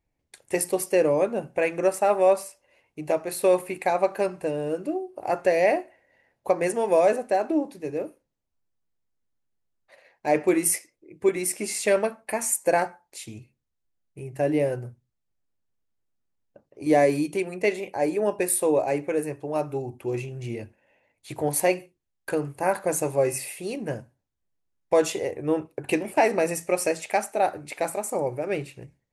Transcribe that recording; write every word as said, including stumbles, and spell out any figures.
testosterona pra engrossar a voz. Então a pessoa ficava cantando até com a mesma voz até adulto, entendeu? Aí por isso, por isso que se chama castrati em italiano. E aí tem muita gente. Aí uma pessoa, aí, por exemplo, um adulto hoje em dia, que consegue cantar com essa voz fina, pode. é, Não, é porque não faz mais esse processo de, castra, de castração, obviamente, né?